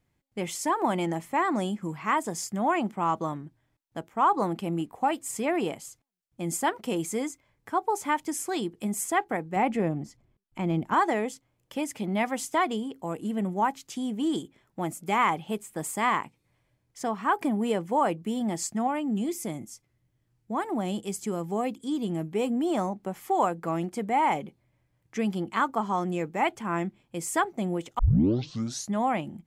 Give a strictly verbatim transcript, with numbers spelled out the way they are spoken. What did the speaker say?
There's someone in the family who has a snoring problem. The problem can be quite serious. In some cases, couples have to sleep in separate bedrooms. And in others, kids can never study or even watch T V once dad hits the sack. So how can we avoid being a snoring nuisance? One way is to avoid eating a big meal before going to bed. Drinking alcohol near bedtime is something which causes snoring.